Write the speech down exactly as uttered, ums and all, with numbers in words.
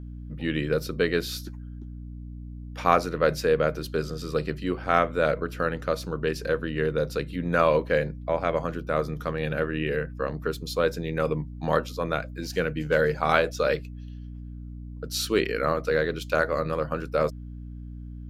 beauty. That's the biggest positive I'd say about this business is like, if you have that returning customer base every year, that's like, you know, okay, I'll have a hundred thousand coming in every year from Christmas lights, and you know the margins on that is going to be very high. It's like, it's sweet, you know, it's like I could just tackle another hundred thousand